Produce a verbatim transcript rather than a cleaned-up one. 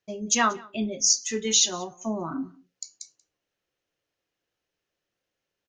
jump in its traditional form.